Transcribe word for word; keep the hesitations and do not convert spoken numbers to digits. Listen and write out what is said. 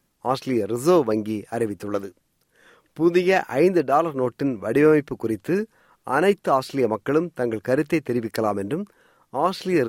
ஆஸ்திரேலிய reserve வங்கி அறிவித்துள்ளது. புதிய ஐந்து டாலர் நோட்டின் வடிவமைப்பு குறித்து அனைத்து ஆஸ்திரேலிய மக்களும் தங்கள் கருத்தை தெரிவிக்கலாம் என்றும் ஆஸ்திரேலிய